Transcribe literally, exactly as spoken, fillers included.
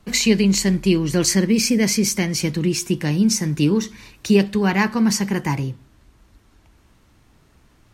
La secció d'incentius del Servici d'Assistència Turística i Incentius, qui actuarà com a secretari.